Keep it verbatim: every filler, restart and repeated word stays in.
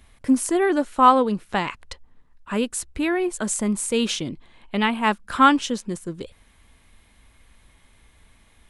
Consider the following fact. I experience a sensation and I have consciousness of it.